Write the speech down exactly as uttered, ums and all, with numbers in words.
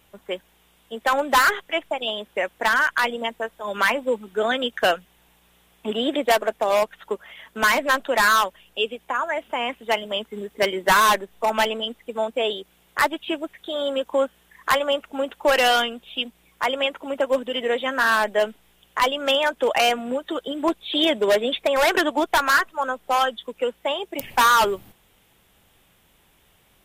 Então, dar preferência para alimentação mais orgânica, livre de agrotóxico, mais natural, evitar o excesso de alimentos industrializados, como alimentos que vão ter aí aditivos químicos, alimento com muito corante, alimento com muita gordura hidrogenada, alimento é muito embutido. A gente tem, lembra do glutamato monossódico que eu sempre falo?